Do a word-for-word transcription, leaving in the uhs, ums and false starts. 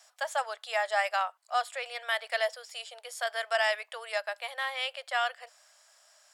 तस्वुर किया जाएगा। ऑस्ट्रेलियन मेडिकल एसोसिएशन के सदर बराए विक्टोरिया का कहना है कि चार घंटे